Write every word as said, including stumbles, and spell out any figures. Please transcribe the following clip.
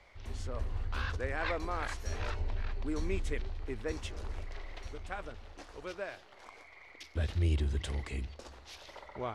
So, they have a master. We'll meet him eventually. The tavern, over there. Let me do the talking. Why?